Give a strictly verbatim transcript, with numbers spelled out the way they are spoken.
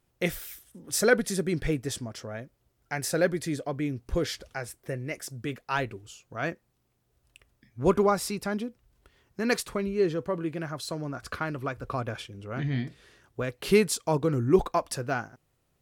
if celebrities are being paid this much, right? And celebrities are being pushed as the next big idols, right? What do I see, Tanjid? In the next twenty years, you're probably going to have someone that's kind of like the Kardashians, right? Mm-hmm. Where kids are going to look up to that